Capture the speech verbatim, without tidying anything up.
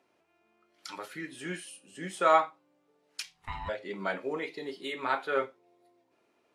Aber viel süß, süßer. Vielleicht eben mein Honig, den ich eben hatte.